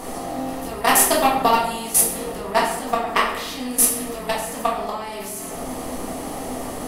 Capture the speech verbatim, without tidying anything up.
The rest of our bodies, the rest of our actions, the rest of our lives